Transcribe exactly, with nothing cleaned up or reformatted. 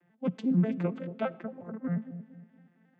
What do you make of it, Doctor Mortimer?